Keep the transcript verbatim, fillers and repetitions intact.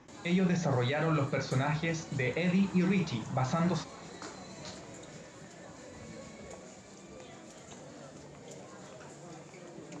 Ellos desarrollaron los personajes de Eddie y Richie, basándose